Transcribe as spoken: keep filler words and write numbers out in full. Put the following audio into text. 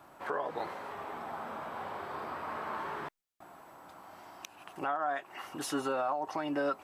problem. Alright, this is uh, all cleaned up.